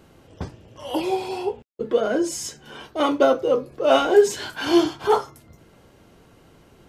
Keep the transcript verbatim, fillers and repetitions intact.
Oh, the bus. I'm about to bust.